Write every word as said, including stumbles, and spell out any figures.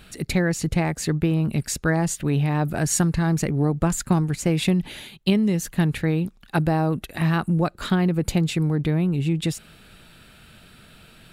terrorist attacks are being expressed. We have uh, sometimes a robust conversation in this country about how, what kind of attention we're doing, as you just